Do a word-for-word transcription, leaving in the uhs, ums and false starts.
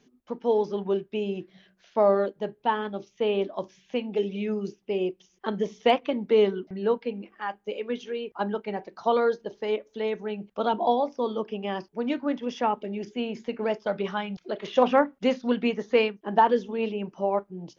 proposal will be for the ban of sale of single-use vapes. And the second bill, I'm looking at the imagery, I'm looking at the colours, the fa- flavouring, but I'm also looking at when you go into a shop and you see cigarettes are behind like a shutter, this will be the same. And that is really important